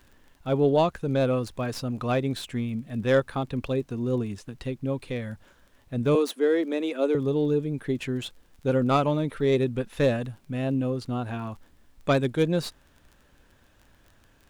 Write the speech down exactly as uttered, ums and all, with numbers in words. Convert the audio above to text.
I will walk the meadows by some gliding stream, and there contemplate the lilies that take no care, and those very many other little living creatures that are not only created but fed, man knows not how, by the goodness